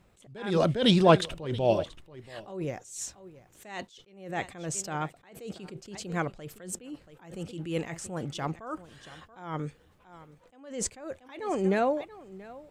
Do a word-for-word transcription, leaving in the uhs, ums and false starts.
Betty, um, I bet he likes to play ball. Oh, yes. Oh, yeah. Fetch, any of that kind of stuff. I think you could teach him how to play Frisbee. I think he'd be an excellent jumper. Um, um, and with his coach, I don't know. I don't know.